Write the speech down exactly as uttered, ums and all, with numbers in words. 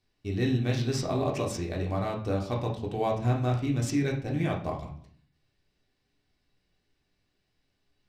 للمجلس الأطلسي. الإمارات خطت خطوات هامة في مسيرة تنويع الطاقة.